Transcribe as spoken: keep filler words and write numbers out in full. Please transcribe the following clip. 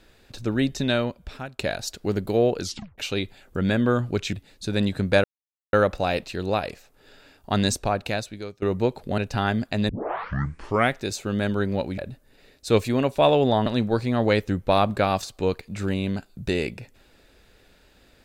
to the Read to Know podcast, where the goal is to actually remember what you, so then you can better apply it to your life. On this podcast, we go through a book one at a time and then practice remembering what we read. So if you want to follow along, we're currently working our way through Bob Goff's book, Dream Big.